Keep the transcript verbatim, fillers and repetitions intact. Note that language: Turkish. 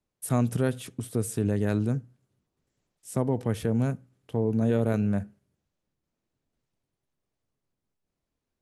Santraç ustasıyla geldim. Sabo Paşa mı? Tolunay Ören mi?